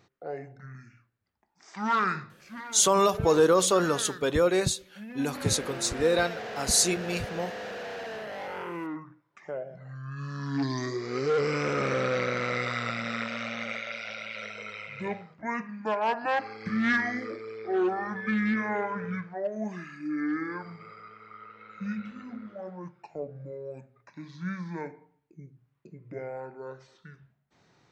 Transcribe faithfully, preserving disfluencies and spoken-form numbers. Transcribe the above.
Son los poderosos, los superiores, los que se consideran a sí mismos The banana peel earlier, you know him. He didn't want to come on because he's a cucubara.